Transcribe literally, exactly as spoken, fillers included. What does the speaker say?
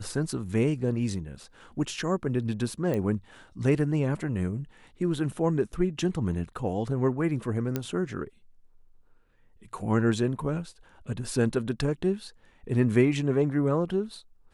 a sense of vague uneasiness, which sharpened into dismay when, late in the afternoon, he was informed that three gentlemen had called and were waiting for him in the surgery. A coroner's inquest, a descent of detectives, an invasion of angry relatives?